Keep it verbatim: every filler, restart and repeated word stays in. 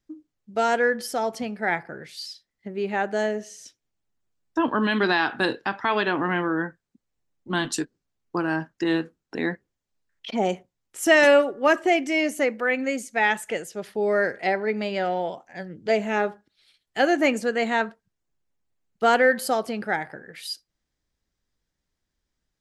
buttered saltine crackers. Have you had those? Don't remember that, but I probably don't remember much of what I did there. Okay. So what they do is they bring these baskets before every meal, and they have other things, but they have buttered saltine crackers.